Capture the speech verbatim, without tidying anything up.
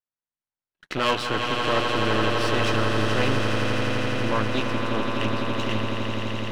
Closer to the realization of the dream, the more difficult things became.